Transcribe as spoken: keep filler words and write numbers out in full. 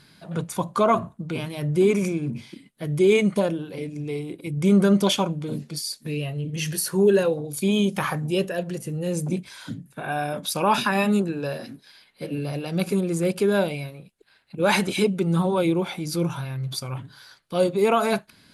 بتفكرك ب- يعني قد ايه ال- قد ايه انت ال- ال- الدين ده انتشر ب- بس يعني مش بسهولة، وفي تحديات قابلت الناس دي. فبصراحة يعني ال ال الأماكن اللي زي كده يعني الواحد يحب إن هو يروح يزورها يعني بصراحة. طيب إيه رأيك